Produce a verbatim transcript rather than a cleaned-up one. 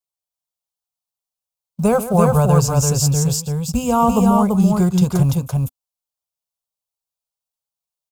Therefore, Therefore brothers, brothers and sisters, be all the more, more eager, eager to confess.